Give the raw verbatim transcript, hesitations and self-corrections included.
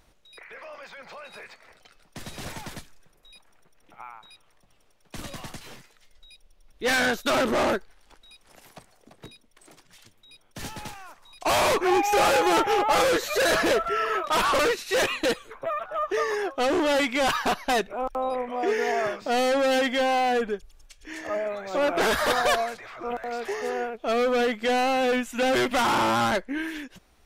The bomb has been planted. Ah. Yeah, sniper! Oh, sniper! Oh shit! Oh shit! Oh my god! Oh my god! Oh my god! Oh my god! Oh my god! Sniper!